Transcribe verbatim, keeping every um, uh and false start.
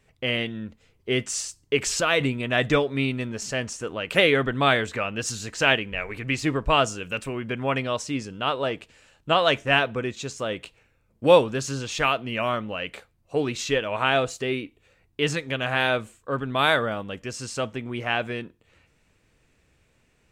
And it's exciting, and I don't mean in the sense that, like, hey, Urban Meyer's gone, this is exciting now, we can be super positive, that's what we've been wanting all season. Not like, not like that, but it's just like, whoa, this is a shot in the arm, like, holy shit, Ohio State isn't going to have Urban Meyer around. Like, this is something we haven't